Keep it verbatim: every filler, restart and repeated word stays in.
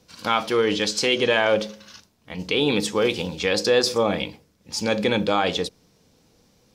Afterwards, just take it out, and damn, it's working just as fine. It's not gonna die just